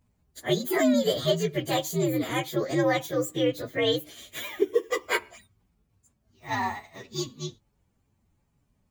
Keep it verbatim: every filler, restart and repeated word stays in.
Are you telling me that hedge of protection is an actual intellectual spiritual phrase? uh, it, it,